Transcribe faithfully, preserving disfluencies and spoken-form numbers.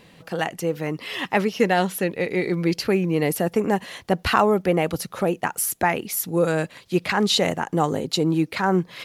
collective and everything else in, in between, you know. So I think that the power of being able to create that space where you can share that knowledge and you can